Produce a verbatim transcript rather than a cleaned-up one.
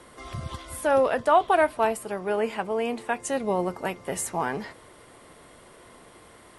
So adult butterflies that are really heavily infected will look like this one.